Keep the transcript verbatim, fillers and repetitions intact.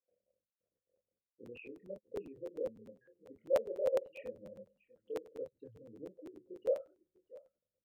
Лише вікна стоїть годинник. Вікно веде от чого. Хтось простягнув руку і потяг.